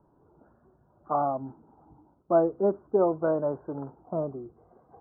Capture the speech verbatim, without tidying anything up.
Um, but it's still very nice and handy.